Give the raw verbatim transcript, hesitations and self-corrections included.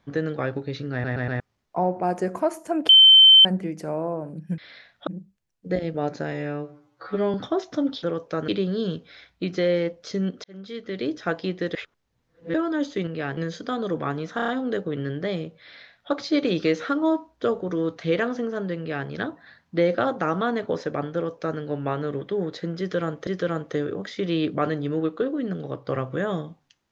만드는 거 알고 계신가요? 어, 맞아요. 커스텀 만들죠. 네, 맞아요. 그런 커스텀 키 들었다는 키링이 이제 진, 젠지들이 자기들을 표현할 수 있는 게 아닌 수단으로 많이 사용되고 있는데, 확실히 이게 상업적으로 대량 생산된 게 아니라 내가 나만의 것을 만들었다는 것만으로도 젠지들한테, 젠지들한테 확실히 많은 이목을 끌고 있는 것 같더라고요.